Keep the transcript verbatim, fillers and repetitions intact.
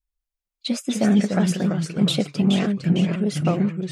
Just the sound of rustling and shifting round came into his phone.